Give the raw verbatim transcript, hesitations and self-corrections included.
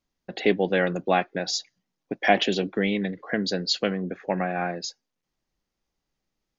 a table there in the blackness, with patches of green and crimson swimming before my eyes.